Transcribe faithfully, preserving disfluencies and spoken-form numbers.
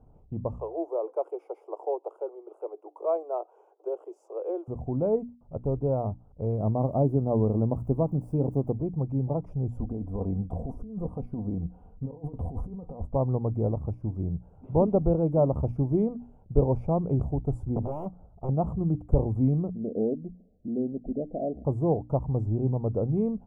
ייבחרו, ועל כך יש השלכות החל ממלחמת אוקראינה, דרך ישראל וכולי. אתה יודע, אמר אייזנהאואר, למכתבת נשיא ארצות הברית מגיעים רק שני סוגי דברים, דחופים וחשובים. מרוב דחופים אתה אף פעם לא מגיע לחשובים. בואו נדבר רגע על החשובים, בראשם איכות הסביבה. אנחנו מתקרבים מאוד לנקודת האל חזור, כך מזהירים המדענים.